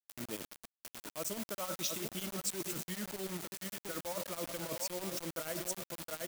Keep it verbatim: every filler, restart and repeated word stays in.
Als Unterlage steht Ihnen zur Verfügung der Wortlaut der Motion vom dreizehnten